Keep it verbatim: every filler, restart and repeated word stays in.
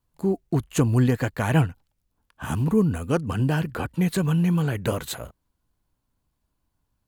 को उच्च मूल्यका कारण हाम्रो नगद भण्डार घट्नेछ भन्ने मलाई डर छ।